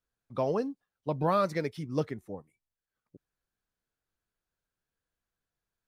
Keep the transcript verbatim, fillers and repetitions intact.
going, LeBron's going to keep looking for me.